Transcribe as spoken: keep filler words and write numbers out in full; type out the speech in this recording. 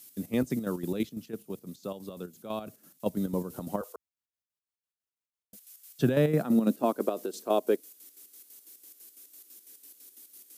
enhancing their relationships with themselves, others, God, helping them overcome heart. Today, I'm going to talk about this topic,